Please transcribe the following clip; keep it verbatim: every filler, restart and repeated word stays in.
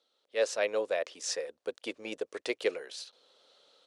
"Yes, I know that," he said, "but give me the particulars."